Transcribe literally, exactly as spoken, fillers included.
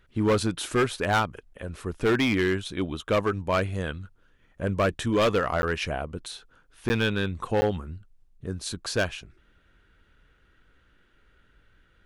He was its first abbot, and for thirty years it was governed by him and by two other Irish abbots, Finan and Coleman, in succession.